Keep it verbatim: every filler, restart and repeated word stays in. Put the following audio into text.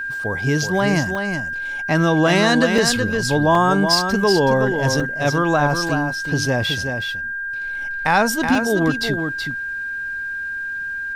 for his, for land. his land. And the land, and the land of, Israel of Israel belongs, belongs to the Lord, to the Lord as an as everlasting, everlasting possession. possession. As the people, as the were, people to were to